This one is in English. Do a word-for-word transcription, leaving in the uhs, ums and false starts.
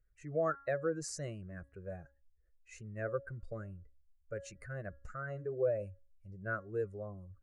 She warn't ever the same after that. She never complained, but she kind of pined away and did not live long.